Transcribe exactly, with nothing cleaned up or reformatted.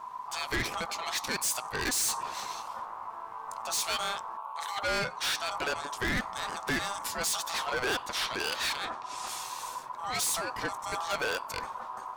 der wirklich schon gestürzt ist, dass wir lieber stehen bleiben würden, denn vorsichtig mal weiter schleichen. Wieso kommt mit mir weiter?